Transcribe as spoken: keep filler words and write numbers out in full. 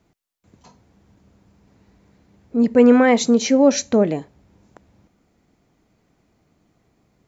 не понимаешь ничего что ли